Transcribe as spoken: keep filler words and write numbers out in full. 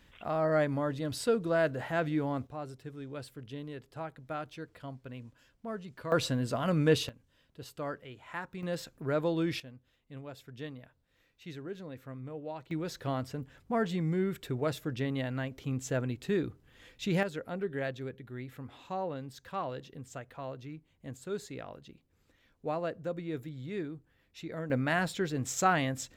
All right, Margie, I'm so glad to have you on Positively West Virginia to talk about your company. Margie Carson is on a mission to start a happiness revolution in West Virginia. She's originally from Milwaukee, Wisconsin. Margie moved to West Virginia in nineteen seventy-two. She has her undergraduate degree from Hollins College in psychology and sociology. While at W V U, she earned a master's in science